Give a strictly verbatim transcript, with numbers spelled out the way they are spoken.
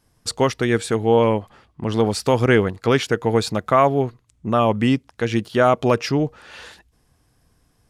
коштує всього, можливо, сто гривень. Кличте когось на каву, на обід, кажіть, я плачу.